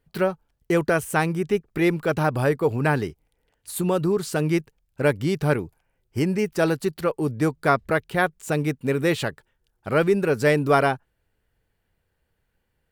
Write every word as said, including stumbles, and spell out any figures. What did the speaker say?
त्र एउटा साङ्गीतिक प्रेम कथा भएको हुनाले सुमधुर सङ्गीत र गीतहरू हिन्दी चलचित्र उद्योगका प्रख्यात सङ्गीत निर्देशक रविन्द्र जैनद्वारा